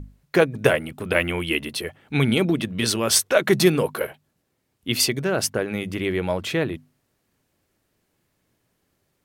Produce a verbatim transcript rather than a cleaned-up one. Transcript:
«Когда никуда не уедете? Мне будет без вас так одиноко!» И всегда остальные деревья молчали,